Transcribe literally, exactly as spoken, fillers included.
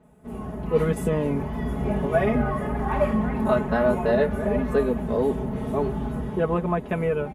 What are we seeing? Plane? Oh, that out there? It's like a boat. Oh. Yeah, but look at my camera.